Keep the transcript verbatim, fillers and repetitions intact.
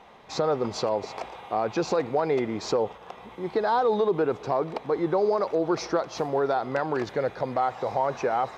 of themselves, uh, just like one eighty. So you can add a little bit of tug, but you don't want to overstretch them where that memory is going to come back to haunt you after.